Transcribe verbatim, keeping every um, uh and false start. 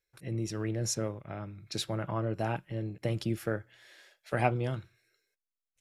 in these arenas. So um, just want to honor that and thank you for for having me on.